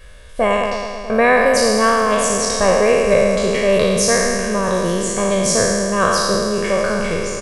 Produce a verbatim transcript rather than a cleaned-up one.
Fact: Americans are not licensed by Great Britain to trade in certain commodities and in certain amounts with neutral countries.